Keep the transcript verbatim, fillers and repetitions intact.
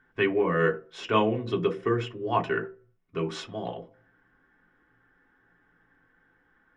They were stones of the first water, though small.